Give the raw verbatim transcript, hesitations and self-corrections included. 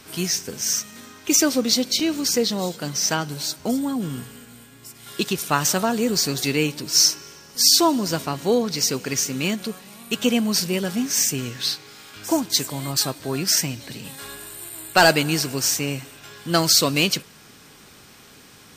conquistas, que seus objetivos sejam alcançados um a um e que faça valer os seus direitos. Somos a favor de seu crescimento e queremos vê-la vencer. Conte com nosso apoio sempre. Parabenizo você, não somente